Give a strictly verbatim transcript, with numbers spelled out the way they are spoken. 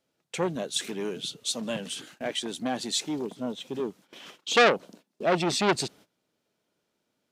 turn that skidoo is sometimes, actually this Massey ski wheel is not a skidoo. So, as you see, it's a